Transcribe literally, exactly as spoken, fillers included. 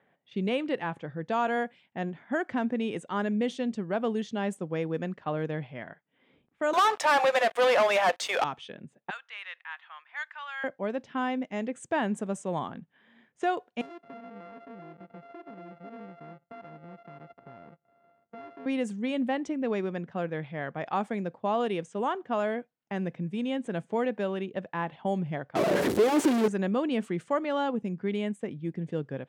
She named it after her daughter, and her company is on a mission to revolutionize the way women color their hair. For a long time, women have really only had two options, outdated at-home hair color or the time and expense of a salon. So, Reed is reinventing the way women color their hair by offering the quality of salon color and the convenience and affordability of at-home hair color. They also use an ammonia-free formula with ingredients that you can feel good about.